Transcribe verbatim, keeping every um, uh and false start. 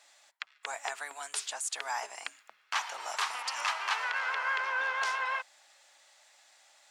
where everyone's just arriving at the Love Motel.